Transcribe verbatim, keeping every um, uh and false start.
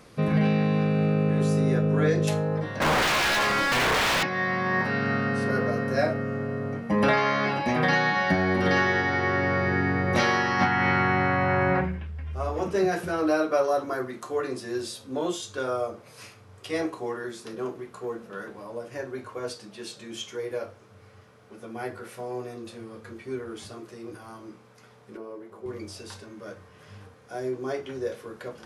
Here's the uh, bridge. Sorry about that. Uh, one thing I found out about a lot of my recordings is most uh, camcorders, they don't record very well. I've had requests to just do straight up with a microphone into a computer or something, um, you know, a recording system, but I might do that for a couple